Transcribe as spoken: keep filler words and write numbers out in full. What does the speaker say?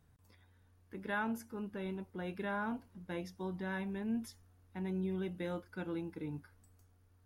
The grounds contain a playground, a baseball diamond, and a newly built curling rink.